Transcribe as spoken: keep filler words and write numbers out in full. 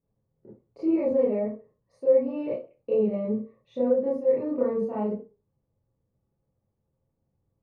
Two years later, Sergei Aydin showed that certain Burnside